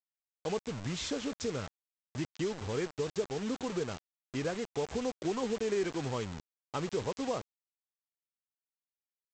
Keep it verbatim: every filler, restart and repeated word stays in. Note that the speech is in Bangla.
আমার তো বিশ্বাস হচ্ছে না যে কেউ ঘরের দরজা বন্ধ করবে না। এর আগে কখনো কোনো হোটেলে এরকম হয়নি। আমি তো হতবাক।